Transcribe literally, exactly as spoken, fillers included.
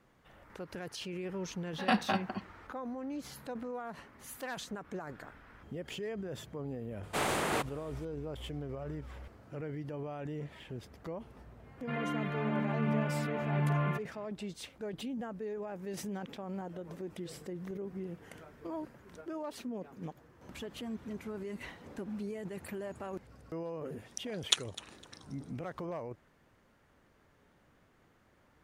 To tracili różne rzeczy. Komunizm to była straszna plaga. Nieprzyjemne wspomnienia. Po drodze zatrzymywali, rewidowali wszystko. Nie można było radia słuchać, wychodzić. Godzina była wyznaczona do dwudziestej drugiej. No, było smutno. Przeciętny człowiek to biedę klepał. Było ciężko, brakowało.